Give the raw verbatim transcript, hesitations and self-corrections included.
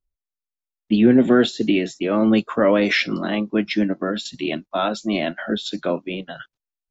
The university is the only Croatian-language university in Bosnia and Herzegovina.